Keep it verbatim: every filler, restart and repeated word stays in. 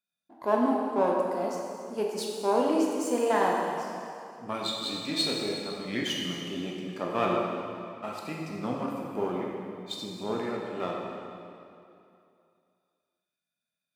Κάνω podcast για τις πόλεις της Ελλάδας. Μας ζητήσατε να μιλήσουμε και για την Καβάλα, αυτή την όμορφη πόλη στην Βόρεια Ελλάδα.